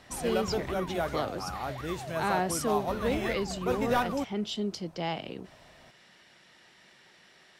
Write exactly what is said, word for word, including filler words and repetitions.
Flows. Uh, so where is your attention today?